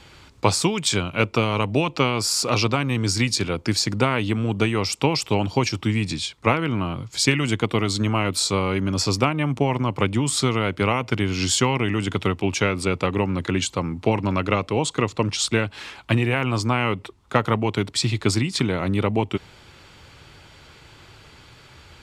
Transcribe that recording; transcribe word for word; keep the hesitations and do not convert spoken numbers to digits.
По сути, это работа с ожиданиями зрителя. Ты всегда ему даешь то, что он хочет увидеть. Правильно? Все люди, которые занимаются именно созданием порно, продюсеры, операторы, режиссеры, люди, которые получают за это огромное количество там, порно-наград и Оскаров в том числе, они реально знают, как работает психика зрителя, они работают